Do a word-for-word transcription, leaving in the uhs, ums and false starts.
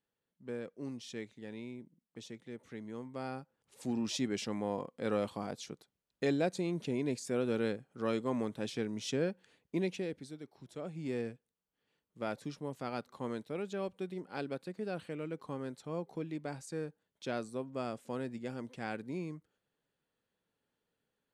به اون شکل، یعنی به شکل پریمیوم و فروشی به شما ارائه خواهد شد. علت این که این اکسترا داره رایگان منتشر میشه اینه که اپیزود کوتاهیه و توش ما فقط کامنت ها رو جواب دادیم. البته که در خلال کامنت ها کلی بحث جذاب و فان دیگه هم کردیم.